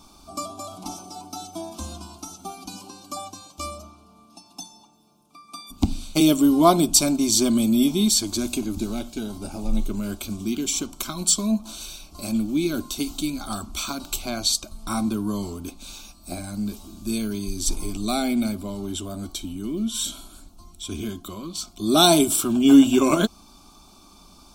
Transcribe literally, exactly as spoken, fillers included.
Hey everyone, it's Andy Zemenides, Executive Director of the Hellenic American Leadership Council, and we are taking our podcast on the road. And there is a line I've always wanted to use, so here it goes. Live from New York.